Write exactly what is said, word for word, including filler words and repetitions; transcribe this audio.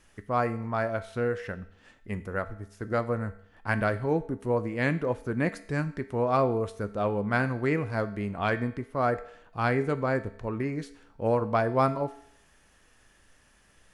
verifying my assertion, interrupted the governor, and I hope before the end of the next twenty-four hours that our man will have been identified either by the police or by one of